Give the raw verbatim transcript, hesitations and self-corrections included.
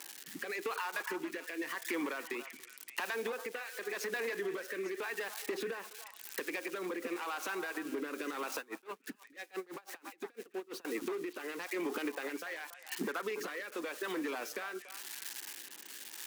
Karena itu ada kebijakannya hakim berarti. Kadang juga kita ketika sidang ya dibebaskan begitu aja. Ya sudah, ketika kita memberikan alasan dan dibenarkan alasan itu, dia akan bebaskan. Itu kan keputusan itu di tangan hakim, bukan di tangan saya. Tetapi saya tugasnya menjelaskan